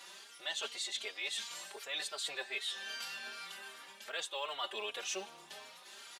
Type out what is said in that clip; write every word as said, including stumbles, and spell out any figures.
μέσω της συσκευής που θέλεις να συνδεθείς. Βρες το όνομα του router σου